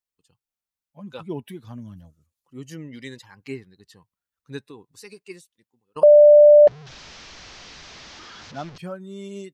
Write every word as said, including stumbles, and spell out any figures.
거죠. 아니 그러니까, 그게 어떻게 가능하냐고. 요즘 유리는 잘 안 깨지는데 그렇죠. 근데 또 세게 깨질 수도 있고 뭐 여러. 남편이